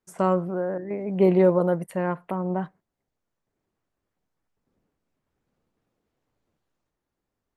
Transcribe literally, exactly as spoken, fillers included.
Saz e, geliyor bana bir taraftan da.